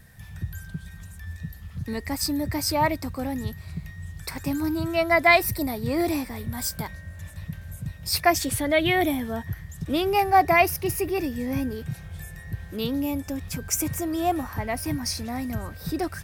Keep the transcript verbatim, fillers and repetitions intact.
昔々あるところにとても人間が大好きな幽霊がいました。しかしその幽霊は人間が大好きすぎるゆえに、人間と直接見えも話せもしないのをひどく